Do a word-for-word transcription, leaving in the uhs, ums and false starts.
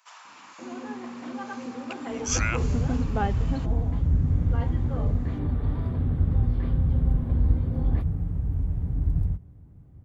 Уже.